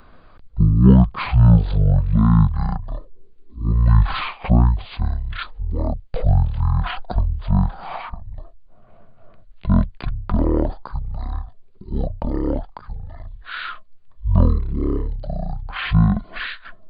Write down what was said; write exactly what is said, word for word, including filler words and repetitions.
What you've related only strengthens my previous conviction that the document or documents no longer exist.